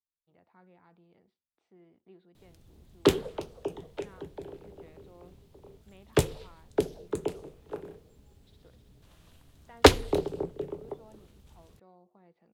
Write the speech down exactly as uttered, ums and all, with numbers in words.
你的 target audience 是例如说建筑是我，那我就觉得说 Meta 的话其实有对，但是不是说你一投就会成